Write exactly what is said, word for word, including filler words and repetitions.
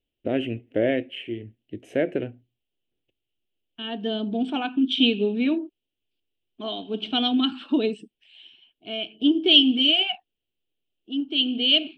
Dagem Pet, etcétera. Adam, bom falar contigo, viu? Ó, vou te falar uma coisa. É, entender, entender